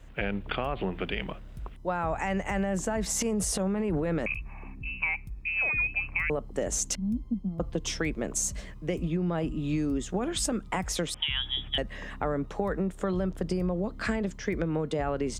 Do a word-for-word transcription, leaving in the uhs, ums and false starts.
and cause lymphedema. Wow, and, and as I've seen so many women up this, about the treatments that you might use, what are some exercises that are important for lymphedema? What kind of treatment modalities